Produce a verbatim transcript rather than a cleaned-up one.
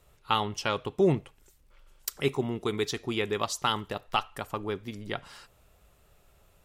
a un certo punto. E comunque invece qui è devastante, attacca, fa guerriglia,